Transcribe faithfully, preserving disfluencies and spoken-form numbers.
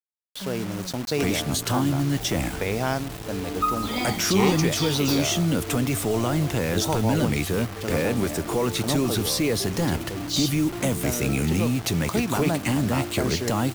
Patient's time in the chair. A true image resolution of twenty-four line pairs per millimeter paired with the quality tools of C S Adapt give you everything you need to make a quick and accurate diagnosis.